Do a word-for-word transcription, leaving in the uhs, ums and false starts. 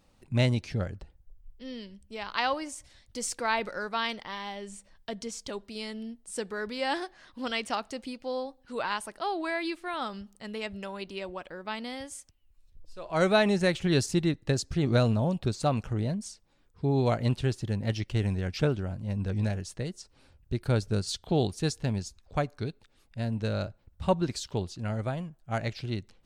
manicured. Mm, yeah, I always describe Irvine as a dystopian suburbia when I talk to people who ask like, oh, where are you from? And they have no idea what Irvine is. So Irvine is actually a city that's pretty well known to some Koreans who are interested in educating their children in the United States, because the school system is quite good, and the public schools in Irvine are actually